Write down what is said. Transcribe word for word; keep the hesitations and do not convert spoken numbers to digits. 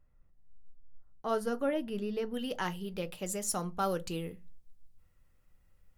অজগৰে গিলিলে বুলি আহি দেখে যে চম্পাৱতীৰ